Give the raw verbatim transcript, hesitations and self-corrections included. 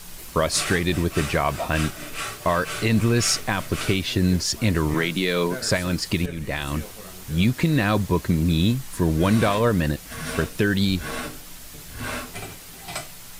Frustrated with the job hunt? Are endless applications and a radio silence getting you down? You can now book me for one dollar a minute for thirty